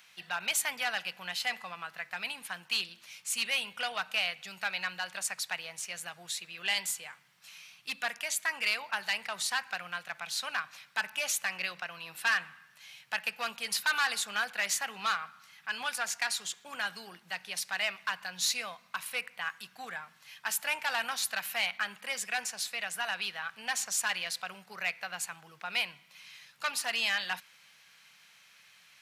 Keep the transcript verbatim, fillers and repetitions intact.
va més enllà del que coneixem com a maltractament infantil, si bé inclou aquest juntament amb d'altres experiències d'abús i violència. I per què és tan greu el dany causat per una altra persona? Per què és tan greu per un infant? Perquè quan qui ens fa mal és un altre ésser humà, en molts dels casos un adult de qui esperem atenció, afecte i cura, es trenca la nostra fe en tres grans esferes de la vida necessàries per a un correcte desenvolupament, com serien la